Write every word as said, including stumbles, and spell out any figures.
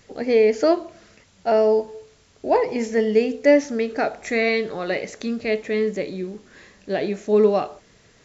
okay so uh what is the latest makeup trend or like skincare trends that you like you follow up